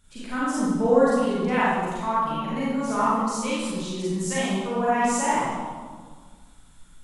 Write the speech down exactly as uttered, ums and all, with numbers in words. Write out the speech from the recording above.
She comes and bores me to death with talking, and then goes off and sticks me she is insane for what I said.